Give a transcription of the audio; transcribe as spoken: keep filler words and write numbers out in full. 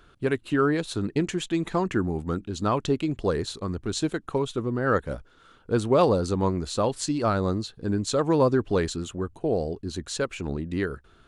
Yet a curious and interesting counter-movement is now taking place on the Pacific coast of America, as well as among the South Sea Islands and in several other places where coal is exceptionally dear.